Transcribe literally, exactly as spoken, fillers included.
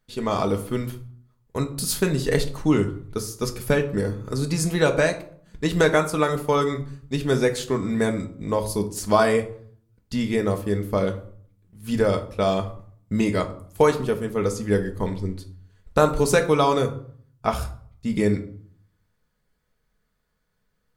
nicht immer alle fünf. Und das finde ich echt cool. Das, das gefällt mir. Also die sind wieder back. Nicht mehr ganz so lange Folgen, nicht mehr sechs Stunden, mehr noch so zwei. Die gehen auf jeden Fall wieder klar. Mega. Freue ich mich auf jeden Fall, dass die wieder gekommen sind. Dann Prosecco-Laune. Ach, die gehen